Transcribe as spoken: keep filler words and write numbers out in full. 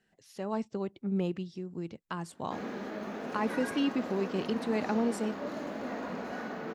So I thought maybe you would as well. I firstly, before we get into it, I want to say